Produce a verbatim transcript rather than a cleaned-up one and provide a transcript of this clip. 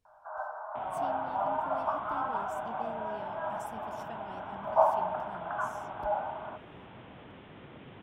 Teimlaf yn fwy hyderus i ddelio â sefyllfaoedd amddiffyn plant.